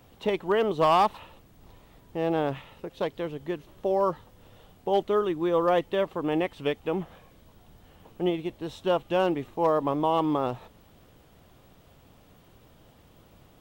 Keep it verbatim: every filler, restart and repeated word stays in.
take rims off, and uh, looks like there's a good four bolt early wheel right there for my next victim. I need to get this stuff done before my mom uh,